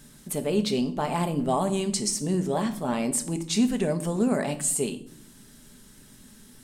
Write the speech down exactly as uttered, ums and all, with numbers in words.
of aging by adding volume to smooth laugh lines with Juvederm Volure X C.